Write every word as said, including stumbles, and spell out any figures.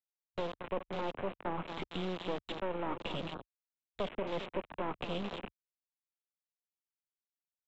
with Microsoft Users for locking. Pessimistic locking.